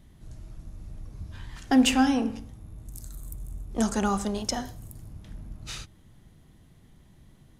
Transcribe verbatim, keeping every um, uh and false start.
I'm trying. Knock it off, Anita.